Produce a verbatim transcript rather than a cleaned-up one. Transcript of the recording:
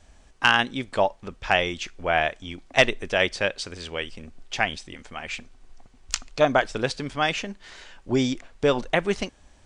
and you've got the page where you edit the data. So this is where you can change the information. Going back to the list information, we build everything